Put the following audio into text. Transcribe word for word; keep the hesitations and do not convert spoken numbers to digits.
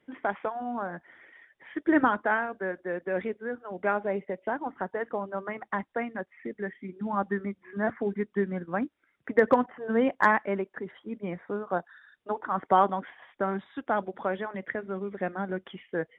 une façon euh, supplémentaire de, de, de réduire nos gaz à effet de serre. On se rappelle qu'on a même atteint notre cible chez nous en deux mille dix-neuf au lieu de deux mille vingt, puis de continuer à électrifier, bien sûr, nos transports. Donc, c'est un super beau projet. On est très heureux vraiment là qu'il se,